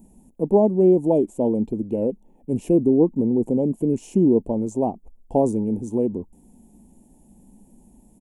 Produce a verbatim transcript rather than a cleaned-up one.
A broad ray of light fell into the garret, and showed the workman with an unfinished shoe upon his lap, pausing in his labor.